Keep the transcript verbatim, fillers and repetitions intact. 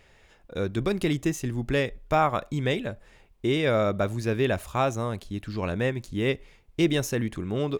euh, de bonne qualité s'il vous plaît par email. Et euh, bah, vous avez la phrase hein, qui est toujours la même, qui est « Eh bien salut tout le monde,